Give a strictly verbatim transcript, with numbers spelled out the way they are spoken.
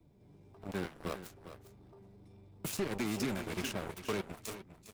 Все объединены решают прыгнуть.